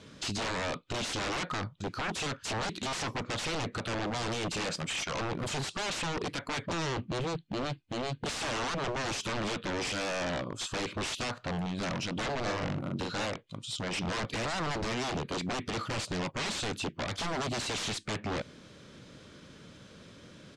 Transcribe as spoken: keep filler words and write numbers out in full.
сидела три человека, три коуча, сидит и шел какое-то отношение, к которому было неинтересно вообще. Он что-то спрашивал и такой, угу, угу, угу, угу. И все, ладно было, что он где-то уже в своих мечтах, там, не знаю, уже дома, наверное, отдыхает там со своей женой. И равно говорили, то есть были перехлёстные вопросы, типа, а кем вы видите себя через пять лет?